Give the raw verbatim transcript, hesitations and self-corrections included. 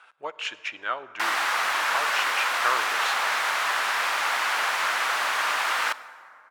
What should she now do? How should she carry herself?